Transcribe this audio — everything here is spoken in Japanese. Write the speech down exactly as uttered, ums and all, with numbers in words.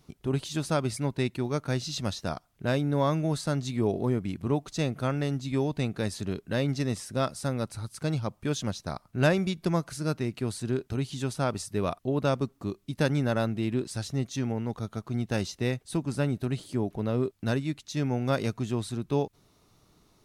取引所サービスの提供が開始しました。ライン の暗号資産事業及びブロックチェーン関連事業を展開する ライン ジェネシスがさんがつはつかに発表しました。ライン ビットマックスが提供する取引所サービスでは、オーダーブック、板に並んでいる指値注文の価格に対して即座に取引を行う成り行き注文が約定すると、